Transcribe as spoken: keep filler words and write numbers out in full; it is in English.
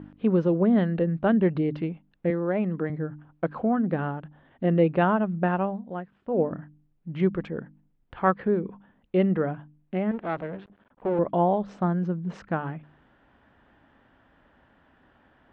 He was a wind and thunder deity, a rain-bringer, a corn god, and a god of battle like Thor, Jupiter, Tarku, Indra, and others, who were all sons of the sky.